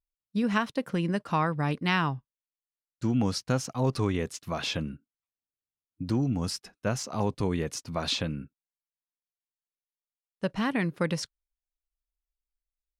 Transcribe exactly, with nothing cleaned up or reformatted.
You have to clean the car right now. Du musst das Auto jetzt waschen. Du musst das Auto jetzt waschen. The pattern for describing